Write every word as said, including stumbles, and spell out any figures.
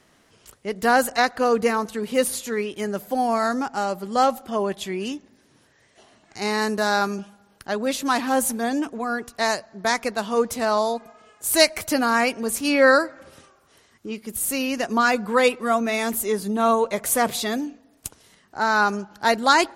It does echo down through history in the form of love poetry. And um, I wish my husband weren't at back at the hotel sick tonight and was here. You could see that my great romance is no exception. Um, I'd like